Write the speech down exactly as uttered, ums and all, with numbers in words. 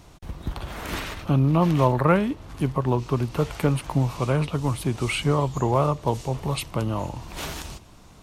En nom del Rei i per l'autoritat que ens confereix la Constitució aprovada pel poble espanyol.